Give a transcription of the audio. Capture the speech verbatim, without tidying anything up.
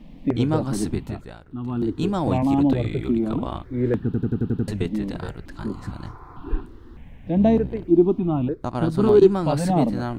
今が全てである。今を生きるというよりかは全てであるって感じですかね。だからその今が全てな